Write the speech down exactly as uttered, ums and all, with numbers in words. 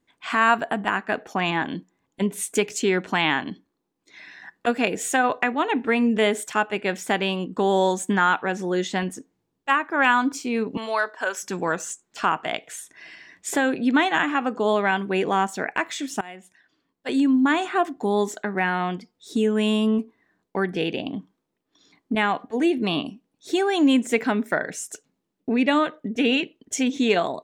have a backup plan and stick to your plan. Okay, so I want to bring this topic of setting goals, not resolutions, back around to more post-divorce topics. So you might not have a goal around weight loss or exercise, but you might have goals around healing or dating. Now, believe me, healing needs to come first. We don't date to heal.